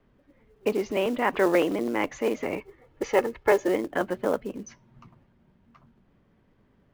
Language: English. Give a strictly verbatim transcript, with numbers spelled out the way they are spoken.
It is named after Ramon Magsaysay, the seventh President of the Philippines.